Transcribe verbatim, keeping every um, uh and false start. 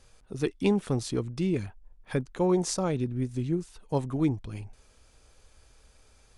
The infancy of Dea had coincided with the youth of Gwynplaine.